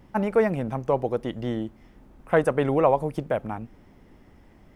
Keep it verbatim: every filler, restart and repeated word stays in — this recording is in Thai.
อันนี้ก็ยังเห็นทำตัวปกติดีใครจะไปรู้หรอว่าเขาคิดแบบนั้น